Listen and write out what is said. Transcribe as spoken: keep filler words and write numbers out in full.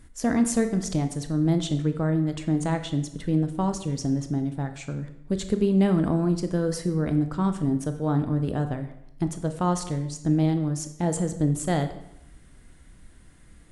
Certain circumstances were mentioned regarding the transactions between the Fosters and this manufacturer, which could be known only to those who were in the confidence of one or the other, and to the Fosters the man was, as has been said,